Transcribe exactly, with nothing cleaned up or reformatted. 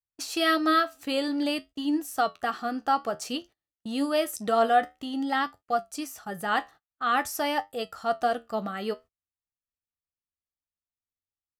एसियामा, फिल्मले तिन सप्ताहन्तपछि US dollar तिन लाख पच्चिस हजार आठ सय एकहत्तर कमायो।